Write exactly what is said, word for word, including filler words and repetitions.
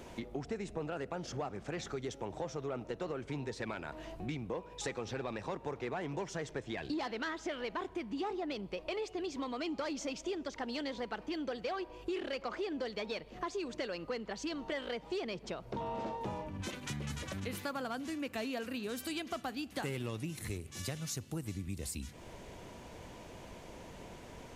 Y usted dispondrá de pan suave, fresco y esponjoso durante todo el fin de semana. Bimbo se conserva mejor porque va en bolsa especial. Y además se reparte diariamente. En este mismo momento hay seiscientos camiones repartiendo el de hoy y recogiendo el de ayer. Así usted lo encuentra siempre recién hecho. Estaba lavando y me caí al río. Estoy empapadita. Te lo dije. Ya no se puede vivir así.